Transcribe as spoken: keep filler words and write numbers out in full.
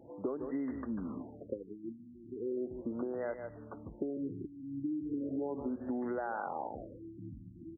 Don Jay-Z est signé à cent millions de dollars.